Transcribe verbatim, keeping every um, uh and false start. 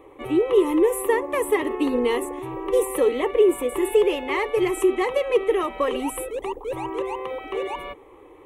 Vimiano Santa Sardinas y soy la princesa Sirena de la ciudad de Metrópolis.